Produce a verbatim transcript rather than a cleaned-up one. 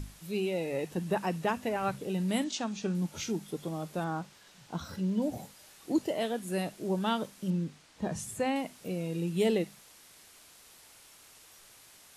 הדת היה רק אלמנט שם של נוקשות, זאת אומרת, החינוך, הוא תיאר את זה, הוא אמר, אם תעשה לילד